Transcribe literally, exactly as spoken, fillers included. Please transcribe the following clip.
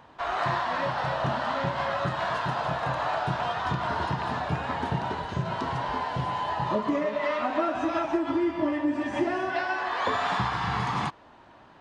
Ok, alors c'est un peu de bruit pour les musiciens.